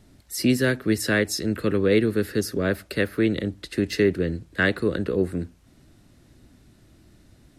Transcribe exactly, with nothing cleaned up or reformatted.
Cisak resides in Colorado with his wife Catherine and two children, Niko and Owen.